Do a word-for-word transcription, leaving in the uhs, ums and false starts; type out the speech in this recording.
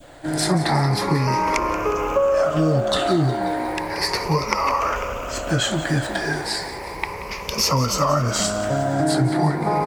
Sometimes we have no clue as to what our special gift is. And so as artists, it's important